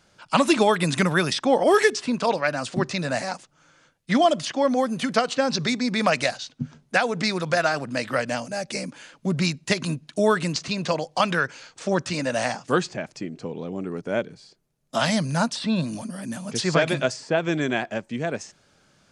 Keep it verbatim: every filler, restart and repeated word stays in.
I don't think Oregon's going to really score. Oregon's team total right now is fourteen and a half. You want to score more than two touchdowns and beat me? Be my guest. That would be what a bet I would make right now in that game, would be taking Oregon's team total under fourteen and a half. First half team total. I wonder what that is. I am not seeing one right now. Let's see if seven, I can. A seven and a if you had a